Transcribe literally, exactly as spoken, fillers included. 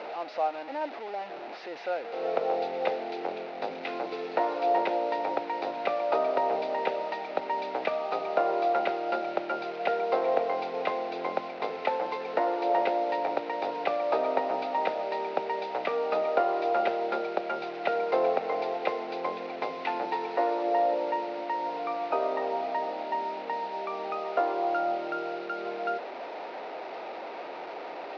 I'm Simon. And I'm Paula. See you soon.